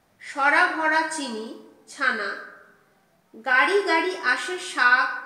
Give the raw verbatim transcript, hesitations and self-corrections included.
সরা ভরা চিনি ছানা, গাড়ি গাড়ি আসে শাক